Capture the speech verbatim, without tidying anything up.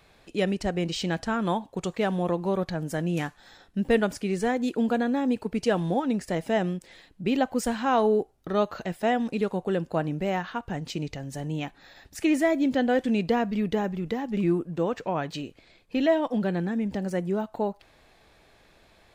ya mita bendi ishirini na tano kutokea Morogoro, Tanzania. Mpendwa msikilizaji, ungana nami kupitia Morning Star F M, bila kusahau Rock F M iliyoko kule mkoani Mbeya hapa nchini Tanzania. Msikilizaji, mtandao wetu ni w w w dot org. Hii leo ungana nami mtangazaji wako